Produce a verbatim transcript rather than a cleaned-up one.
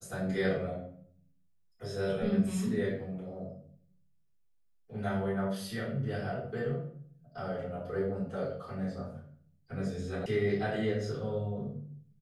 estanque ro. O sea, realmente Ujú. sería como una buena opción viajar, pero a ver, una pregunta con eso, con ese escenario. ¿Qué harías o